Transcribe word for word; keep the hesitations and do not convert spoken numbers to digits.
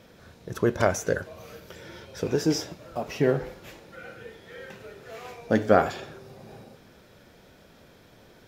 It's way past there. So this is up here like that.